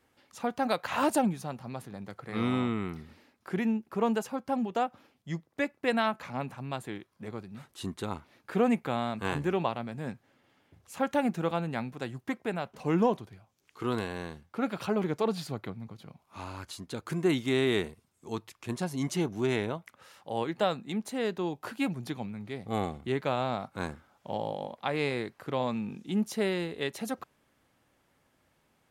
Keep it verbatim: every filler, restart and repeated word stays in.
설탕과 가장 유사한 단맛을 낸다 그래요. 음. 그린, 그런데 설탕보다 육백 배나 강한 단맛을 내거든요. 진짜? 그러니까 반대로 네. 말하면은 설탕이 들어가는 양보다 육백 배나 덜 넣어도 돼요. 그러네. 그러니까 칼로리가 떨어질 수밖에 없는 거죠. 아, 진짜. 근데 이게 어, 괜찮아서 인체에 무해예요? 어, 일단 인체에도 크게 문제가 없는 게 어. 얘가 네. 어, 아예 그런 인체에 최적